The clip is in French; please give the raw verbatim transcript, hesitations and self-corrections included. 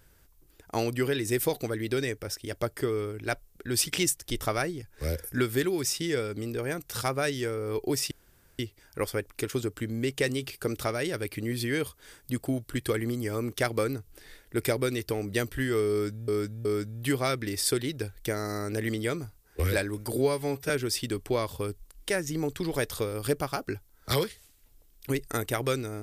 à endurer les efforts qu'on va lui donner, parce qu'il n'y a pas que la, le cycliste qui travaille, ouais. le vélo aussi, euh, mine de rien, travaille euh, aussi. Alors ça va être quelque chose de plus mécanique comme travail, avec une usure, du coup plutôt aluminium, carbone. Le carbone étant bien plus euh, euh, durable et solide qu'un aluminium. Ouais. Il a le gros avantage aussi de pouvoir euh, quasiment toujours être euh, réparable. Ah oui ? Oui, un carbone... Euh,